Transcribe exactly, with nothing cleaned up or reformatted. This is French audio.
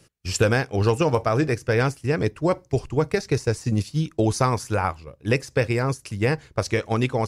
Justement, aujourd'hui, on va parler d'expérience client, mais toi, pour toi, qu'est-ce que ça signifie au sens large? L'expérience client, parce qu'on est conscient